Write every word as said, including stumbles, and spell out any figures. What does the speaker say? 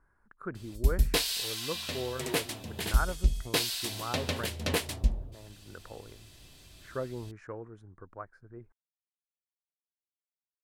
could he wish or look for that he would not have obtained through my friendship? Demanded Napoleon, shrugging his shoulders in perplexity.